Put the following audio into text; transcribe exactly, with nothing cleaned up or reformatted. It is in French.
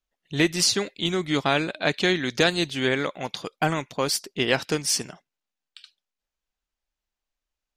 L'édition inaugurale accueille le dernier duel entre Alain Prost et Ayrton Senna.